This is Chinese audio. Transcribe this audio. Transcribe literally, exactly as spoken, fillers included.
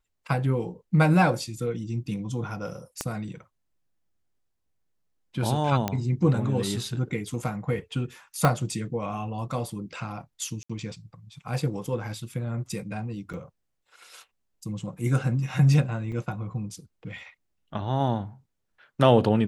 他就 MATLAB 其实已经顶不住他的算力了，就是他已哦，经不能懂你够实时的意思。的给出反馈，就是算出结果啊，然后告诉他输出一些什么东西。而且我做的还是非常简单的一个，怎么说，一个很很简单的一个反馈控制。对，哦，那我懂你